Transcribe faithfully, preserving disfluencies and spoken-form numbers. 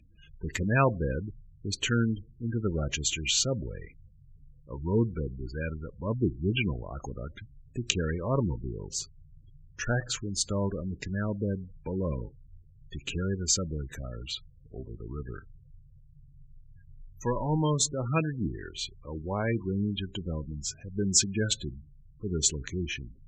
The canal bed was turned into the Rochester subway. A roadbed was added above the original aqueduct to carry automobiles. Tracks were installed on the canal bed below to carry the subway cars over the river. For almost a hundred years, a wide range of developments have been suggested for this location.